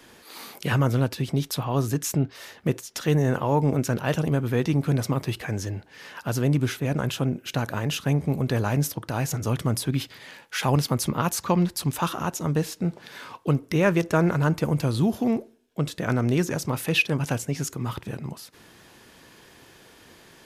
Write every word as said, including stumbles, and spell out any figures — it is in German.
Ja, man soll natürlich nicht zu Hause sitzen mit Tränen in den Augen und seinen Alltag nicht mehr bewältigen können. Das macht natürlich keinen Sinn. Also wenn die Beschwerden einen schon stark einschränken und der Leidensdruck da ist, dann sollte man zügig schauen, dass man zum Arzt kommt, zum Facharzt am besten. Und der wird dann anhand der Untersuchung und der Anamnese erstmal feststellen, was als nächstes gemacht werden muss.